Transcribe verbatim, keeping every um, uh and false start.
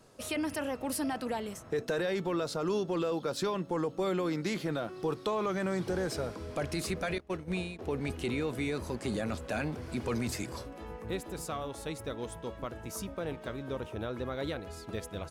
proteger nuestros recursos naturales. Estaré ahí por la salud, por la educación, por los pueblos indígenas, por todo lo que nos interesa. Participaré por mí, por mis queridos viejos que ya no están y por mis hijos. Este sábado seis de agosto participa en el Cabildo Regional de Magallanes, desde las